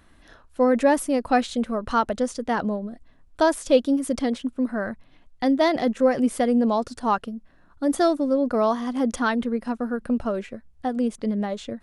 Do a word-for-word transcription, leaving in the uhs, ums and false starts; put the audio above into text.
for addressing a question to her papa just at that moment, thus taking his attention from her, and then adroitly setting them all to talking, until the little girl had had time to recover her composure, at least in a measure.